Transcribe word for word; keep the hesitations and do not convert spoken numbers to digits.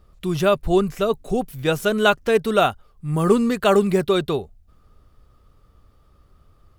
तुझ्या फोनचं खूप व्यसन लागतंय तुला म्हणून मी काढून घेतोय तो.